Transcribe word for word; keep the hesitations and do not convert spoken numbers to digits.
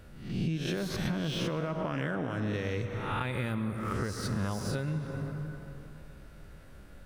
He just kind of showed up on air one day. I am Chris Nelson.